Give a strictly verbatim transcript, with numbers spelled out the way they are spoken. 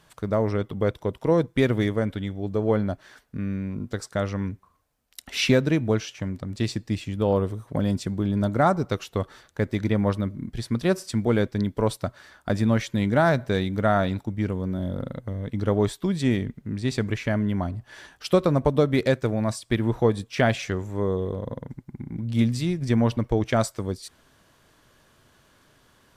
когда уже эту бетку откроют. Первый ивент у них был довольно, так скажем, щедрый, больше, чем там десять тысяч долларов в эквиваленте были награды, так что к этой игре можно присмотреться, тем более это не просто одиночная игра, это игра, инкубированная э, игровой студией, здесь обращаем внимание. Что-то наподобие этого у нас теперь выходит чаще в гильдии, где можно поучаствовать